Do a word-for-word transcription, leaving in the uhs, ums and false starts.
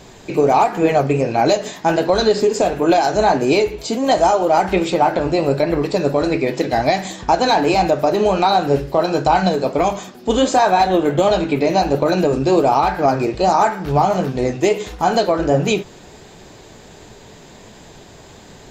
ஒரு ஆர்ட் வேணும் அப்படிங்கிறதுனால அந்த குழந்தை சிறுசா இருக்குள்ள, அதனாலேயே சின்னதா ஒரு ஆர்டிஃபிஷியல் ஆர்ட்டை வந்து இவங்க கண்டுபிடிச்சு அந்த குழந்தைக்கு வச்சிருக்காங்க. அதனாலேயே அந்த பதிமூணு நாள் அந்த குழந்தை தாண்டினதுக்கு அப்புறம் புதுசா வேற ஒரு டோனர் கிட்ட இருந்து அந்த குழந்தை வந்து ஒரு ஆர்ட் வாங்கியிருக்கு. ஆர்ட் வாங்கினதுல இருந்து அந்த குழந்தை வந்து